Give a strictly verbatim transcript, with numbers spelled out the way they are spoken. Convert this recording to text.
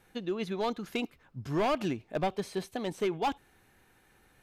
to do is we want to think broadly about the system and say what